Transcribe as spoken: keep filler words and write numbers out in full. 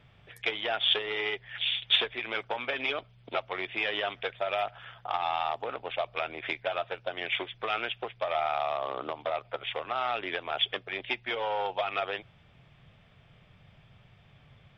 que ya se, se firme el convenio, la policía ya empezará a, bueno, pues a planificar, a hacer también sus planes, pues para nombrar personal y demás. En principio van a venir